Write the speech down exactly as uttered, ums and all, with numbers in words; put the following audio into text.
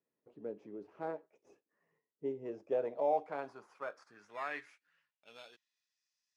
documentary was hacked. He is getting all kinds of threats to his life, and that is